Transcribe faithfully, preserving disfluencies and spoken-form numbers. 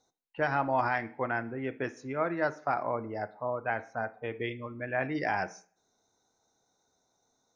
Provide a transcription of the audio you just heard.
که هماهنگ کننده بسیاری از فعالیت‌ها در سطح بین‌المللی است.